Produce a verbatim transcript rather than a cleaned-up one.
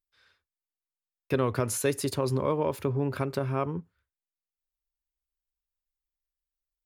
Genau, du kannst sechzigtausend Euro auf der hohen Kante haben.